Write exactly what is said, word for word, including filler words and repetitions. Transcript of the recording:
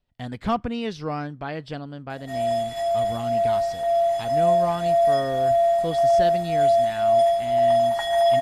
And the company is run by a gentleman by the name of Ronnie Gossett. I've known Ronnie for close to seven years now, and in